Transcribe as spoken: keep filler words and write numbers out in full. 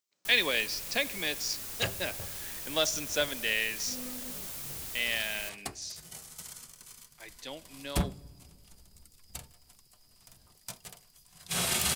Anyways, ten commits in less than seven days, and I don't know.